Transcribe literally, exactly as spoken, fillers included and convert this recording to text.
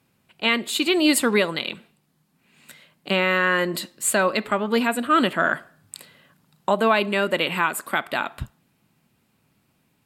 And she didn't use her real name. And so it probably hasn't haunted her. Although I know that it has crept up.